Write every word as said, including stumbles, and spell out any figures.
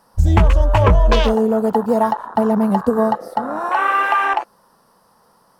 Si yo son colores. Yo te doy lo que tú quieras, bailame en el tubo.